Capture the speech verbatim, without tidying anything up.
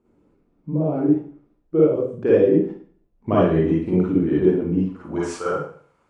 My birthday, my lady concluded in a meek whisper.